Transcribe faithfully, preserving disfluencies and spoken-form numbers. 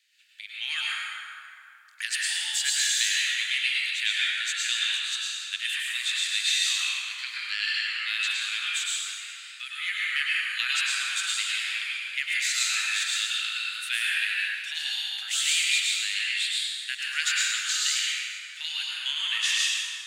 Be more. As Paul said at the beginning of the chapter, this tells us the different places they stop and come there last Bible study. But you remember last Bible study how we emphasized uh, the fact that Paul perceived some things that the rest of us see. Paul admonished